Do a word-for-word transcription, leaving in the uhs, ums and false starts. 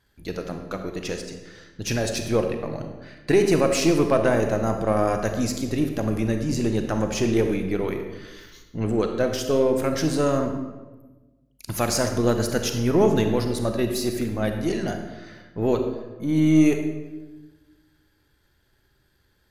Где-то там какой-то части. Начиная с четвертой, по-моему. Третья вообще выпадает. Она про токийский дрифт. Там и Вина Дизеля нет. Там вообще левые герои. Вот. Так что франшиза «Форсаж» была достаточно неровной. Можно смотреть все фильмы отдельно. Вот. И